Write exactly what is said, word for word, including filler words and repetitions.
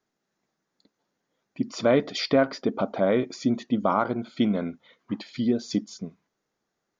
Die zweitstärkste Partei sind die Wahren Finnen mit vier Sitzen.